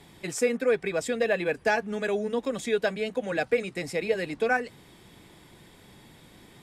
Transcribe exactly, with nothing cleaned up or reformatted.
El Centro de Privación de la Libertad número uno, conocido también como la Penitenciaría del Litoral,